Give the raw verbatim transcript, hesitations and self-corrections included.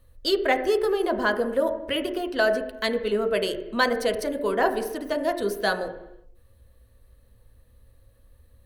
ఈ ప్రత్యేకమైన భాగంలో ప్రిడికేట్ లాజిక్ అని పిలువబడే మన చర్చను కూడా విస్తృతంగా చూస్తాము.